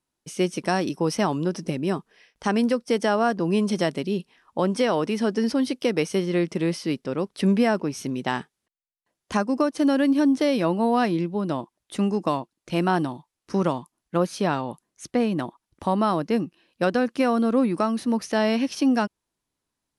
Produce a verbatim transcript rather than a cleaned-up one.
메시지가 이곳에 업로드되며 다민족 제자와 농인 제자들이 언제 어디서든 손쉽게 메시지를 들을 수 있도록 준비하고 있습니다. 다국어 채널은 현재 영어와 일본어, 중국어, 대만어, 불어, 러시아어, 스페인어, 버마어 등 여덟 개 언어로 유광수 목사의 핵심 강